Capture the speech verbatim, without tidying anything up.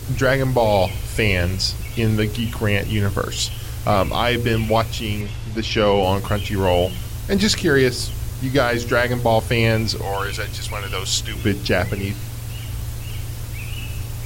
Dragon Ball fans in the Geek Rant universe. Um, I've been watching the show on Crunchyroll, and just curious, you guys Dragon Ball fans, or is that just one of those stupid Japanese